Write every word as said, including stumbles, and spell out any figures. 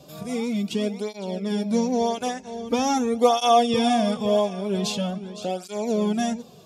وقتی که دونه دونه برگای عمرشم خزونه